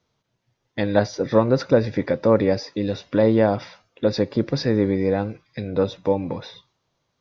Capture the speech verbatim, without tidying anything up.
En las rondas clasificatorias y los play-off, los equipos se dividirán en dos bombos.